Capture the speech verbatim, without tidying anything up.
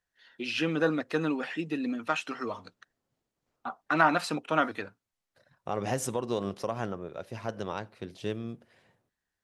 الgym ده المكان الوحيد اللي ما ينفعش تروح لوحدك. أ أنا عن نفسي مقتنع بكده. انا بحس برضو ان بصراحة لما بيبقى في حد معاك في الجيم